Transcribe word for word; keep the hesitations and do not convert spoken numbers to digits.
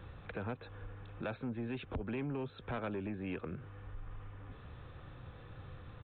hat, lassen sie sich problemlos parallelisieren.